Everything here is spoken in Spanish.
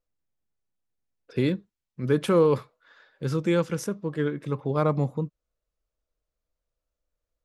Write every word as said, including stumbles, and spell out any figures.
Sí, de hecho, eso te iba a ofrecer porque que lo jugáramos juntos.